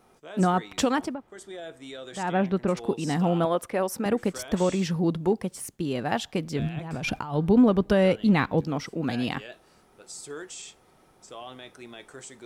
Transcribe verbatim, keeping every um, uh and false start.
No a čo na teba dávaš do trošku iného umeleckého smeru, keď tvoríš hudbu, keď spievaš, keď dávaš album, lebo to je iná odnož umenia.